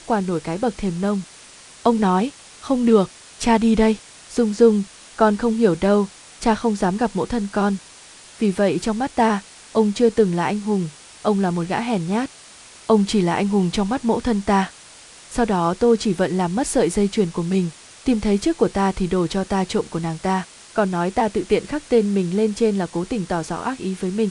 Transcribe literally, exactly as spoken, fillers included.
qua nổi cái bậc thềm nông. Ông nói, không được, cha đi đây. Dung Dung, con không hiểu đâu, cha không dám gặp mẫu thân con. Vì vậy trong mắt ta, ông chưa từng là anh hùng, ông là một gã hèn nhát. Ông chỉ là anh hùng trong mắt mẫu thân ta. Sau đó Tô Chỉ Vận làm mất sợi dây chuyền của mình, tìm thấy chiếc của ta thì đổ cho ta trộm của nàng ta, còn nói ta tự tiện khắc tên mình lên trên là cố tình tỏ rõ ác ý với mình.